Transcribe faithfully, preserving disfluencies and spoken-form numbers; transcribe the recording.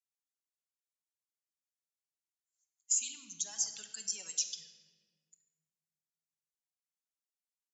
Фильм «В джазе только девочки».